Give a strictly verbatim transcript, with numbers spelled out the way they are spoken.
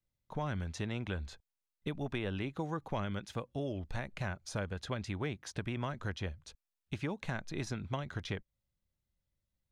Requirement in England. It will be a legal requirement for all pet cats over twenty weeks to be microchipped. If your cat isn't microchipped,